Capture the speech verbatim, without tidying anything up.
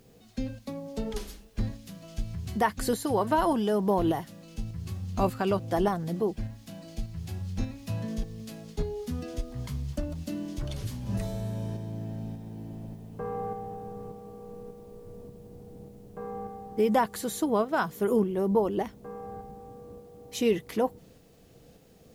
Dags att sova, Olle och Bolle. Av Charlotta Lannebo. Det är dags att sova för Olle och Bolle. Kyrklock.